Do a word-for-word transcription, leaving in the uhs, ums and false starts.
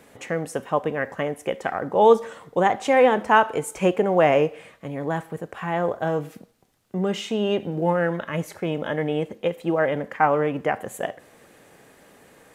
In terms of helping our clients get to our goals, well, that cherry on top is taken away and you're left with a pile of mushy, warm ice cream underneath if you are in a calorie deficit.